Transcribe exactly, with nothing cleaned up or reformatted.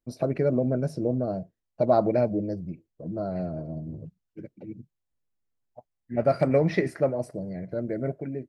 اصحابي كده اللي هم الناس اللي هم تبع ابو لهب والناس دي هم ما دخلهمش اسلام اصلا يعني، فاهم؟ بيعملوا كل